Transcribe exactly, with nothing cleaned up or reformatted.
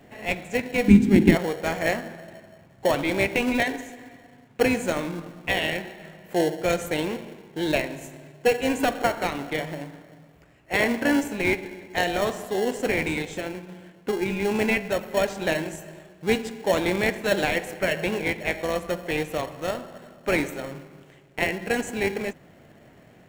Exit के बीच में क्या होता है, collimating lens, prism and focusing lens. तो इन सब का काम क्या है, entrance slit allows source radiation to illuminate the first lens which collimates the light spreading it across the face of the prism। entrance slit में